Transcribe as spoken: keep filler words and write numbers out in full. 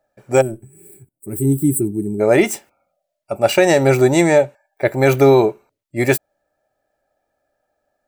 Да. Про финикийцев будем говорить. Отношения между ними, как между юрис...